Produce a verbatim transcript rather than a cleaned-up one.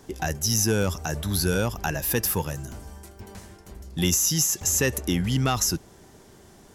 à dix heures à douze heures à la fête foraine. Les six, sept et huit mars